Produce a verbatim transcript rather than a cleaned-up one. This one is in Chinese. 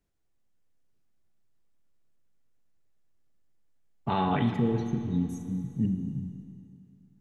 啊，一个是隐私，嗯。